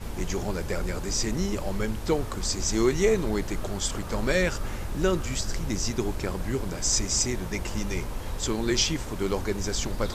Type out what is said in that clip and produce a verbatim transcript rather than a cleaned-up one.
Et durant la dernière décennie, en même temps que ces éoliennes ont été construites en mer, l'industrie des hydrocarbures n'a cessé de décliner. Selon les chiffres de l'organisation patronale,